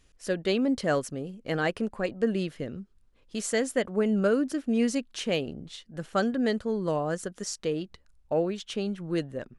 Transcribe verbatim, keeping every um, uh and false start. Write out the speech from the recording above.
So Damon tells me, and I can quite believe him, he says that when modes of music change, the fundamental laws of the state always change with them.